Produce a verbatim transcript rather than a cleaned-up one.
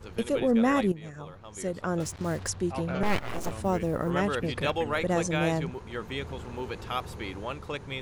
If it were Maddie now, said Honest Mark, speaking not as a father or matchmaker, but as a man. Your vehicles will move at top speed. One click means